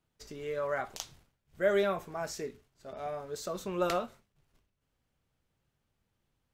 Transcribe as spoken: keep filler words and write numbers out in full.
T L rapper. Very own for my city. So um, let's show some love.